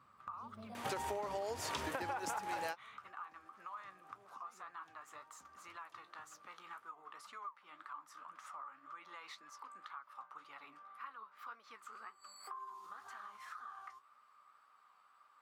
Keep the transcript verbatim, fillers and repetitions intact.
After four holes, you've given this to me now. In einem neuen Buch auseinandersetzt. Sie leitet das Berliner Büro des European Council on Foreign Relations. Guten Tag, Frau Puljarin. Hallo, freue mich hier zu sein. Mattei fragt.